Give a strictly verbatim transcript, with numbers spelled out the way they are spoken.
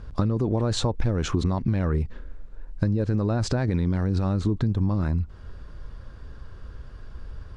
I know that what I saw perish was not Mary, and yet in the last agony Mary's eyes looked into mine.